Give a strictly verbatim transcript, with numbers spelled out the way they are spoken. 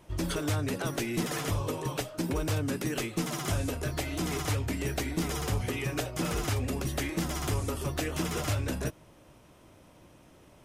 خلاني أضيع وانا ما دري. انا ابي قلبي يبي روحي انا ارجو موت فيه دون خطير هذا انا